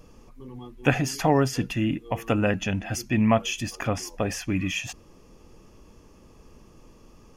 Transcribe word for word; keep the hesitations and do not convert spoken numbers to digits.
The historicity of the legend has been much discussed by Swedish historians.